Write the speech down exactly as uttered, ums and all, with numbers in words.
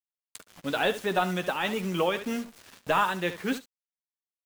Und als wir dann mit einigen Leuten da an der Küste